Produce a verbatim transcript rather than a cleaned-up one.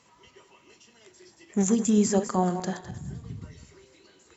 выйди из аккаунта